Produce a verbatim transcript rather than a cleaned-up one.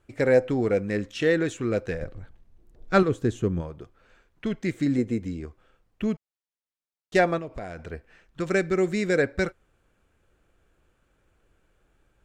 creature nel cielo e sulla terra. Allo stesso modo, tutti i figli di Dio, tutti chiamano Padre, dovrebbero vivere per